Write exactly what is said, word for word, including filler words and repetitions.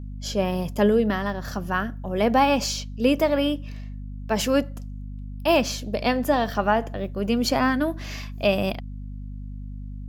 שתלוי מעל הרחבה עולה באש, ליטרלי פשוט אש באמצע רחבת הריקודים שלנו.